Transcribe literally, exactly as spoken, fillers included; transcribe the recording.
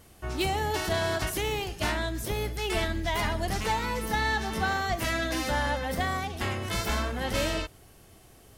You so sick, I'm sitting in there with a taste of a poison paradise.